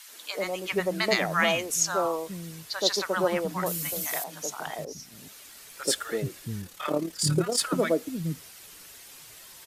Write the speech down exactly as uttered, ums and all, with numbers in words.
in, in any, any given, given minute, minute, right? right? So, mm. so it's just a really important thing to emphasize. That's great. Um, so that's sort of like